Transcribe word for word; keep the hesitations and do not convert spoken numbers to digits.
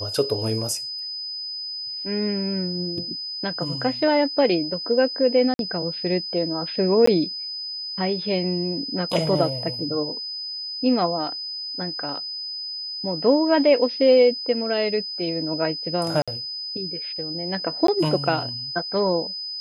はちょっと思いますうんうんうん。なんかよね。昔はやっぱり独学で何かをするっていうのはすごい大変なうん。ことだったけええど、今はなんかもう動画で教えてもらえるっていうのが一番はい。いいですよね。なんか本うとかん。だと、